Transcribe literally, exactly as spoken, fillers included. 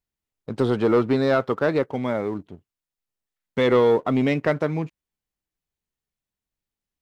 Entonces yo los vine a tocar ya como de adulto. Pero a mí me encantan mucho.